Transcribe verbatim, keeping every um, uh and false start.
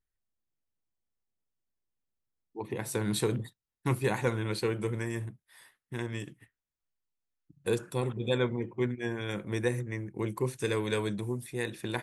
وفي احسن من المشاوي وفي احلى من المشاوي الدهنيه يعني. الطرب ده لما يكون آه، مدهن، والكفته لو لو الدهون فيها في اللحم